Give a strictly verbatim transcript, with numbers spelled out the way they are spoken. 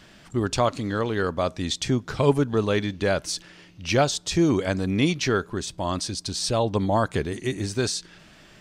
We were talking earlier about these two COVID-related deaths, just two, and the knee-jerk response is to sell the market. Is this